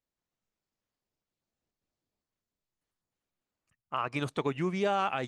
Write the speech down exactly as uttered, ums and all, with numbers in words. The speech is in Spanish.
Aquí nos tocó lluvia,